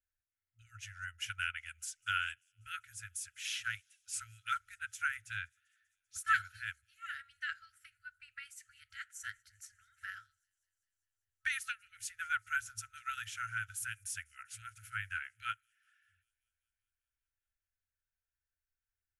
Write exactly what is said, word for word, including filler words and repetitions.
Margin room shenanigans. Uh, Marco's in some shite, so I'm gonna try to stay with him. Yeah, I mean, that whole thing would be basically a death sentence in Orville. Based on what we've seen of their presence, I'm not really sure how the sentencing works. We'll have to find out, but